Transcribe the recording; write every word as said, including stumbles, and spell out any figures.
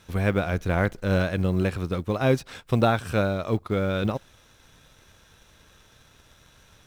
We hebben uiteraard, uh, en dan leggen we het ook wel uit, vandaag uh, ook uh, een